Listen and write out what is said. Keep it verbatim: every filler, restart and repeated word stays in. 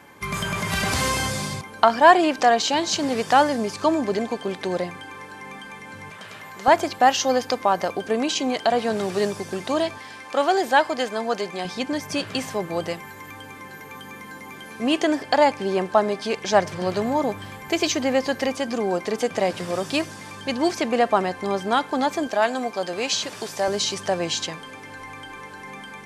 Аграріїв Таращанщини вітали в міському будинку культури. двадцять першого листопада у приміщенні районного будинку культури провели заходи з нагоди Дня Гідності і Свободи. Мітинг «Реквієм пам'яті жертв Голодомору тисяча дев'ятсот тридцять другого — тридцять третього років» відбувся біля пам'ятного знаку на центральному кладовищі у селищі Ставище.